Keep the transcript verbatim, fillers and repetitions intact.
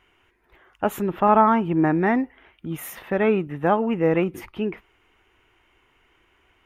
Asenfar-a agmaman, yessefray-d daɣ wid ara yettekkin deg